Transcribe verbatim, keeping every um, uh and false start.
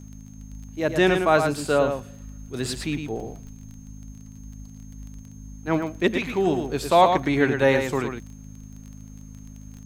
He identifies himself with his people. Now, it'd be cool if Saul could be here today and sort of